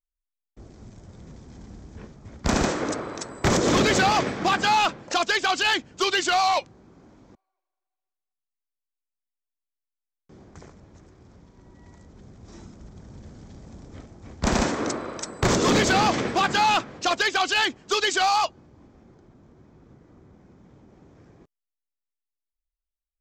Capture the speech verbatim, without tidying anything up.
陆地鼠，趴着，小心小心！陆地鼠。 趴着，小心小心！陆地鼠。